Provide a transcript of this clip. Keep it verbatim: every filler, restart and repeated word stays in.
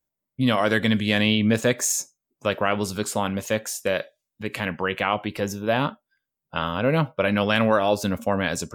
you know, are there going to be any mythics like Rivals of Ixalan mythics that, that kind of break out because of that? Uh, I don't know, but I know Llanowar Elves in a format as a